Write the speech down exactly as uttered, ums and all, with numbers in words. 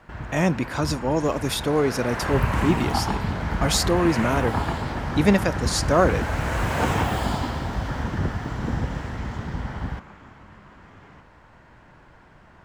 And because of all the other stories that I told previously, our stories matter, even if at the start it...